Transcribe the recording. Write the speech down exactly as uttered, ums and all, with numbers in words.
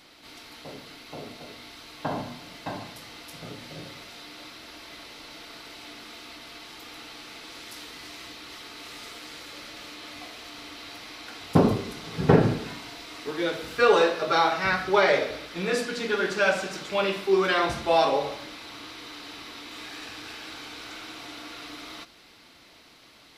We're going to fill it about halfway. In this particular test, it's a twenty fluid ounce bottle.